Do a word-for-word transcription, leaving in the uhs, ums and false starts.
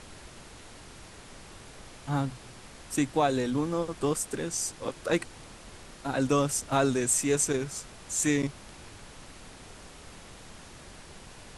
Ah, sí, ¿cuál? ¿El uno, dos, tres? O- ay, al dos, al de sí, ese es. Sí.